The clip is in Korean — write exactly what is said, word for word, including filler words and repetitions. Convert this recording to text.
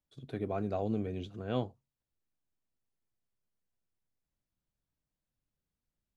되게 많이 나오는 메뉴잖아요.